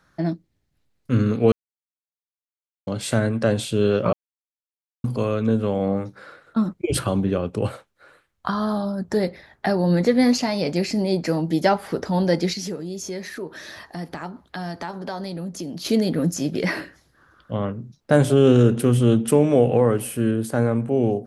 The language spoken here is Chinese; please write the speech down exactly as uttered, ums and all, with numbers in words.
呢？嗯，我我山，但是呃和那种嗯，牧场比较多。哦，对，哎，我们这边山也就是那种比较普通的，就是有一些树，呃，达呃达不到那种景区那种级别。嗯，但是就是周末偶尔去散散步，